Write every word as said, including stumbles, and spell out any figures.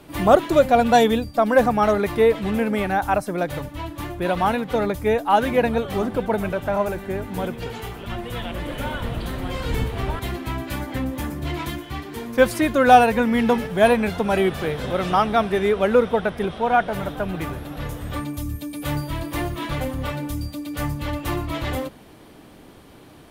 மருத்துவ கலந்தாய்வில் தமிழக மாணவர்களுக்கே முன்னுரிமை என அரசு விளக்கம். பிற மாநிலத்தவர்களுக்கு அதிக இடங்கள் ஒதுக்கப்படும் என்ற தகவலுக்கு மறுப்பு. பெப்சி தொழிலாளர்கள் மீண்டும் வேலை நிறுத்தம் அறிவிப்பு. வரும் நான்காம் தேதி வள்ளூர் கோட்டத்தில் போராட்டம் நடத்த முடிவு.